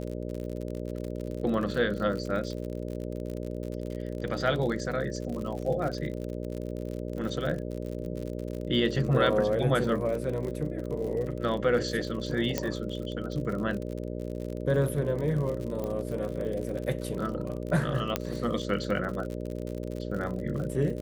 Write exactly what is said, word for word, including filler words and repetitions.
Como no sé, o sea, estás, te pasa algo, güey, y es como no jodas, así, una sola vez. Y eches como no, una persona como eso. No, suena mucho mejor. No, pero eso, eso no se dice, eso, eso suena súper mal. Pero suena mejor, no, suena re bien, suena eche, no, no, no, no, no, no, no, suena mal, suena muy mal. ¿Sí?